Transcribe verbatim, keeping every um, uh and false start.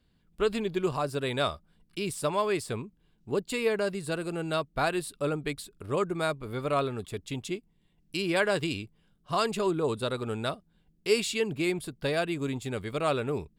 ప్రతినిధులు హాజరైన ఈ సమావేశం వచ్చే ఏడాది జరగనున్న పారిస్ ఒలింపిక్స్ రోడ్ మ్యాప్ వివరాలను చర్చించి, ఈ ఏడాది హాంఝౌలో జరగనున్న ఏషియన్ గేమ్స్ తయారీ గురించిన వివరాలను